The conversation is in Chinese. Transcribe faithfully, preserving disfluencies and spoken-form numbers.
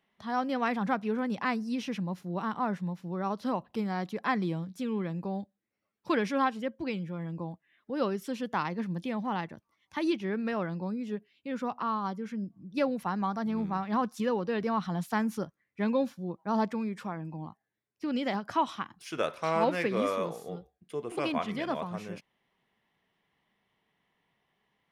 他要念完一场串，比如说你按一是什么符，按二是什么符，然后最后给你来一句按零进入人工，或者是他直接不给你说人工。我有一次是打一个什么电话来着，他一直没有人工，一直一直说啊，就是业务繁忙，当前业务繁忙、嗯、然后急得我对着电话喊了三次人工服务，然后他终于出来人工了。就你得靠喊，是的，他好匪夷所思，做的算法不给你直接的方式。